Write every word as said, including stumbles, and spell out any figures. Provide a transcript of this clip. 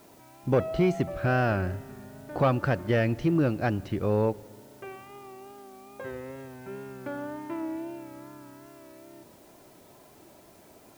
บทที่สิบห้าความขัดแย้งที่เมืองอันทิโอก